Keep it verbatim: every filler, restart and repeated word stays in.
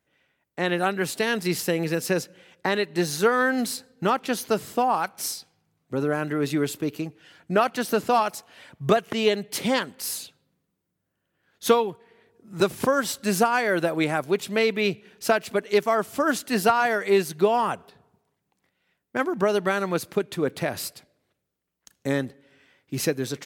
and it understands these things. It says, and it discerns not just the thoughts, Brother Andrew, as you were speaking, not just the thoughts, but the intents. So the first desire that we have, which may be such, but if our first desire is God. Remember, Brother Branham was put to a test, and he said there's a